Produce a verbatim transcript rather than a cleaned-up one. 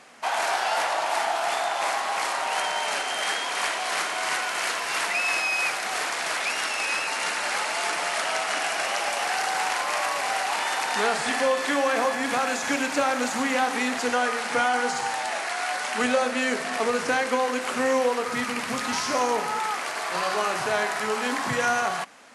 Merci beaucoup. I hope you've had as good a time as we have here tonight in Paris. We love you. I want to thank all the crew, all the people who put the show. And I want to thank the Olympia.